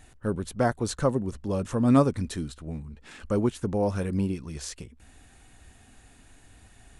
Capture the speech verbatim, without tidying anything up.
Herbert's back was covered with blood from another contused wound, by which the ball had immediately escaped.